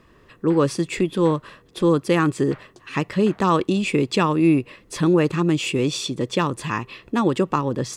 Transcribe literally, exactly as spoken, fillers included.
如果是去做做这样子，还可以到医学教育成为他们学习的教材，那我就把我的